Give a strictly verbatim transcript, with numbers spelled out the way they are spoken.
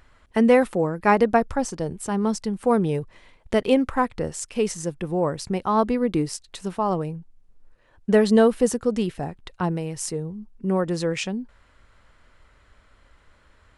And therefore, guided by precedents, I must inform you that in practice, cases of divorce may all be reduced to the following. There's no physical defect, I may assume, nor desertion.